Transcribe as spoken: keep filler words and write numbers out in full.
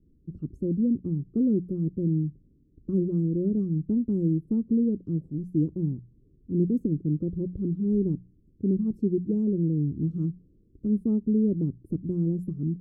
ขับโซเดียมออกก็เลยกลายเป็นไตวายเรื้อรังต้องไปฟอกเลือดเอาของเสียออกอันนี้ก็ส่งผลกระทบทำให้แบบคุณภาพชีวิตแย่ลงเลยนะคะต้องฟอกเลือดแบบสัปดาห์ละสาม